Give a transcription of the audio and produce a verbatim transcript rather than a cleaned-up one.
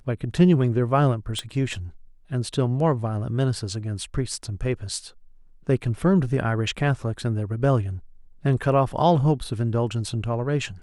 by continuing their violent persecution and still more violent menaces against priests and papists. They confirmed the Irish Catholics in their rebellion and cut off all hopes of indulgence and toleration.